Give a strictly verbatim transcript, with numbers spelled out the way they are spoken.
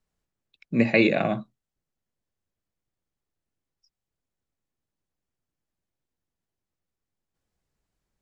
دي حقيقة اه.